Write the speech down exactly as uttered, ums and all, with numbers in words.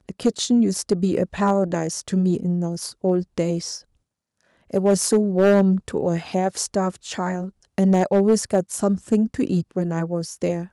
The kitchen used to be a paradise to me in those old days. It was so warm to a half-starved child, and I always got something to eat when I was there.